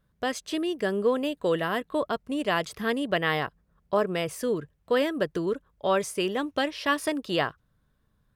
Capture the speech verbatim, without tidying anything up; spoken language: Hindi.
पश्चिमी गंगों ने कोलार को अपनी राजधानी बनाया और मैसूर, कोयंबटूर और सेलम पर शासन किया।